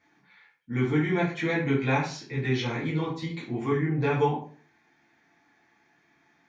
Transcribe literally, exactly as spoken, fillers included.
Le volume actuel de glace est déjà identique au volume d'avant.